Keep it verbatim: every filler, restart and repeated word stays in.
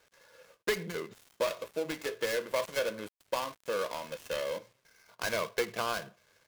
big news. But before we get there, we've also got a new sponsor on the show. I know, big time.